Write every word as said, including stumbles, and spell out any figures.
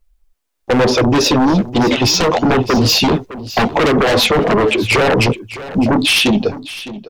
Pendant cette décennie, il écrit cinq romans policiers en collaboration avec George Goodchild.